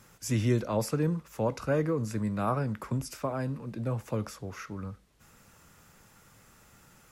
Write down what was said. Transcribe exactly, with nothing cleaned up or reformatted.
Sie hielt außerdem Vorträge und Seminare in Kunstvereinen und in der Volkshochschule.